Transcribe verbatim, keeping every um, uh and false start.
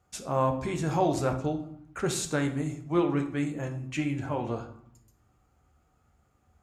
are Peter Holsapple, Chris Stamey, Will Rigby and Gene Holder.